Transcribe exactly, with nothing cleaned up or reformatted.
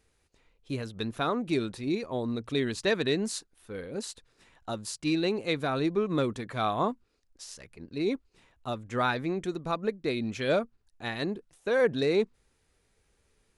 He has been found guilty on the clearest evidence, first, of stealing a valuable motor car, secondly, of driving to the public danger, and thirdly,